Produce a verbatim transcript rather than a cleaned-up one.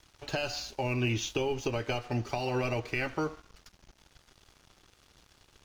tests on these stoves that I got from Colorado Camper.